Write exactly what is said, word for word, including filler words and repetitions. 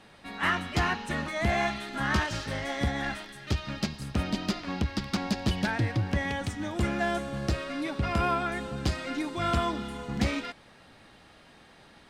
I've got to get my share. But if there's no love in your heart and you won't make